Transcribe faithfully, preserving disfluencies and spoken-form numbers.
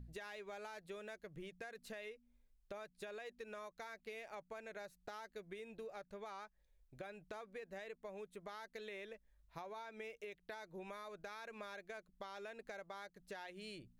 जायवला जोनक भीतर छै तऽ चलैत नौकाकेँ अपन रस्ताक बिन्दु अथवा गन्तव्य धरि पहुँचबाक लेल हवामे एकटा घुमावदार मार्गक पालन करबाक चाही।